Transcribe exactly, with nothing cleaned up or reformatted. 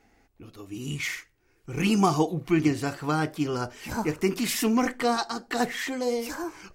No to víš, rýma ho úplně zachvátila. Jo. Jak ten ti smrká a kašle. Jo.